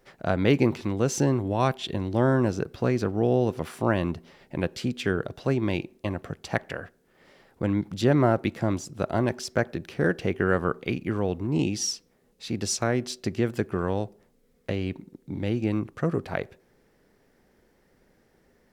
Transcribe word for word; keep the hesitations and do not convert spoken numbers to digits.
Uh, Megan can listen, watch, and learn as it plays a role of a friend and a teacher, a playmate, and a protector. When Gemma becomes the unexpected caretaker of her eight-year-old niece, she decides to give the girl a Megan prototype.